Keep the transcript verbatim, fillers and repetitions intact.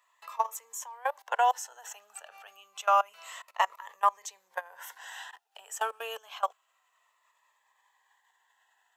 causing sorrow, but also the things that are bringing joy, um, acknowledging both. It's a really helpful